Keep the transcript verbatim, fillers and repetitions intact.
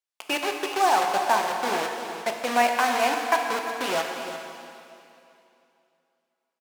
Bydd wedi gweld o dan y dŵr, felly mae angen cadw sbïo.